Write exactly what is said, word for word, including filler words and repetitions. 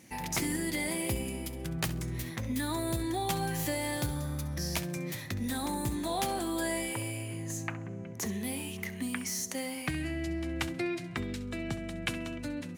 Today, no more veils, no more ways to make me stay.